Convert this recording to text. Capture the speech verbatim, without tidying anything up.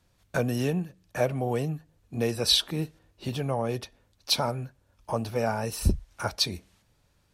Yn un er mwyn neu ddysgu hyd yn oed tan ond fe aeth ati.